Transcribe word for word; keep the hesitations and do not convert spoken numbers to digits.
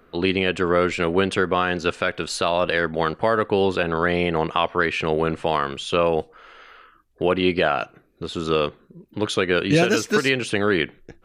leading edge erosion of wind turbines, effect of solid airborne particles, and rain on operational wind farms. So what do you got? This is a, looks like a, you yeah, said this, it's a pretty this, interesting read.